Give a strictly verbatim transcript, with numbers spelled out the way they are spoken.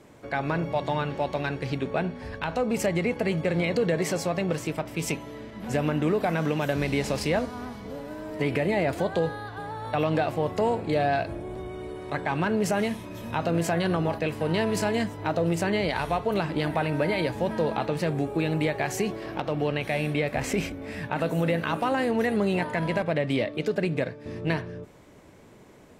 rekaman potongan-potongan kehidupan, atau bisa jadi triggernya itu dari sesuatu yang bersifat fisik. Zaman dulu karena belum ada media sosial, triggernya ya foto. Kalau nggak foto ya rekaman misalnya, atau misalnya nomor teleponnya misalnya, atau misalnya ya apapun lah, yang paling banyak ya foto, atau misalnya buku yang dia kasih, atau boneka yang dia kasih, atau kemudian apalah yang kemudian mengingatkan kita pada dia, itu trigger. Nah,